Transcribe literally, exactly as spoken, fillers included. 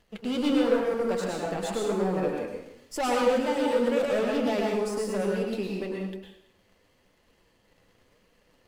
TV ನೋಡೋಕ್ಕೂ ಕಷ್ಟ ಆಗುತ್ತೆ, ಅಷ್ಟೊಂದು ನೋವಿರುತ್ತೆ. ಸೊ ಅವರೆಲ್ಲ ಏನಂದ್ರೆ ಅರ್ಲಿ ಡಯಾಗ್ನೋಸಿಸ್, ಅರ್ಲಿ ಟ್ರೀಟ್ಮೆಂಟ್